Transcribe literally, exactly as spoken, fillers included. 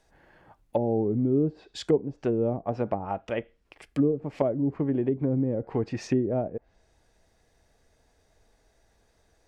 og mødes skumle steder, og så bare drikke blod for folk uforvilligt, ikke noget med at kurtisere.